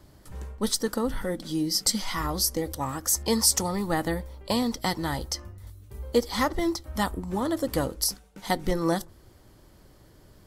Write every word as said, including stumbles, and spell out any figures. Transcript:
which the goat herd used to house their flocks in stormy weather and at night. It happened that one of the goats had been left